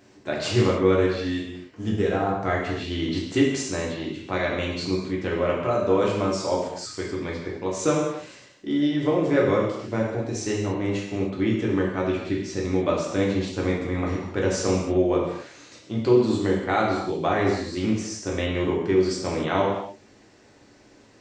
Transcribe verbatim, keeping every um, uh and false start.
Tentativa agora de liberar a parte de de tips, né, de de pagamentos no Twitter agora pra Doge, mas óbvio que isso foi tudo uma especulação. E vamos ver agora o que que vai acontecer realmente com o Twitter. O mercado de cripto se animou bastante, a gente também tem uma recuperação boa em todos os mercados globais, os índices também europeus estão em alta.